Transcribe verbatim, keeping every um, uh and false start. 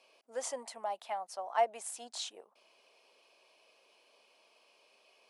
Listen to my counsel, I beseech you.